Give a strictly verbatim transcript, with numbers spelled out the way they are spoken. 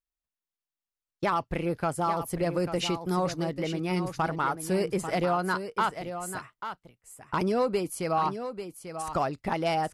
«Я приказал Я тебе вытащить нужную для меня информацию из Эриона Атрикса, а не убить его. Не убить его. Сколько лет